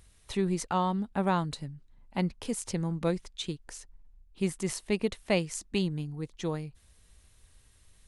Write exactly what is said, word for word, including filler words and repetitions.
threw his arm around him, and kissed him on both cheeks, his disfigured face beaming with joy.